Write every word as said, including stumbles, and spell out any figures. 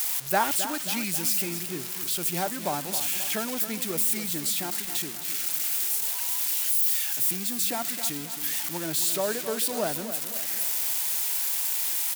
That's what Jesus came to do. So if you have your Bibles, turn with me to Ephesians chapter two. Ephesians chapter two, and we're going to start at verse eleven.